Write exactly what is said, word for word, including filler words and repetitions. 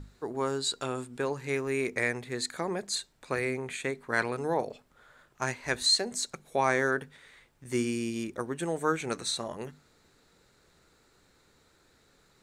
was of Bill Haley and his Comets playing Shake, Rattle, and Roll. I have since acquired the original version of the song,